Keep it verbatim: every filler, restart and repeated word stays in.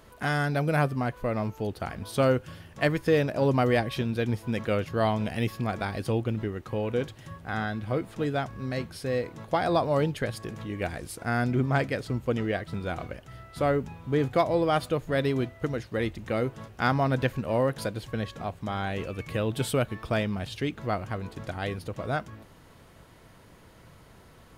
and I'm going to have the microphone on full time. So everything, all of my reactions, anything that goes wrong, anything like that is all going to be recorded, and hopefully that makes it quite a lot more interesting for you guys, and we might get some funny reactions out of it. So we've got all of our stuff ready, we're pretty much ready to go. I'm on a different aura because I just finished off my other kill, just so I could claim my streak without having to die and stuff like that.